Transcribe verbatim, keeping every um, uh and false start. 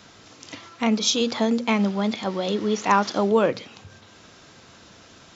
And she turned and went away without a word.